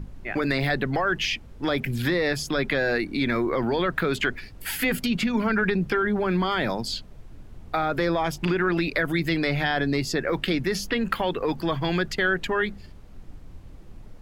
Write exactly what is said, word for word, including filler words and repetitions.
yeah. when they had to march like this, like a, you know, a roller coaster, five thousand two hundred thirty-one miles. Uh, they lost literally everything they had, and they said, okay, this thing called Oklahoma Territory,